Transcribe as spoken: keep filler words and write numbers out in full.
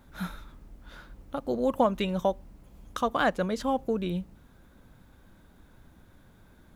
ถ้ากูพูดความจริงเขาเขาก็อาจจะไม่ชอบกูดี